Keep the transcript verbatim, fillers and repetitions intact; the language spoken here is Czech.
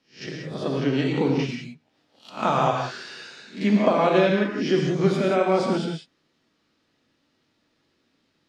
A samozřejmě i končí. A tím pádem, že vůbec nedává smysl